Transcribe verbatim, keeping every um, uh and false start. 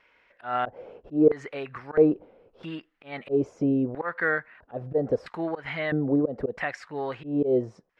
Uh, he is a great heat and A C worker. I've been to school with him. We went to a tech school. He is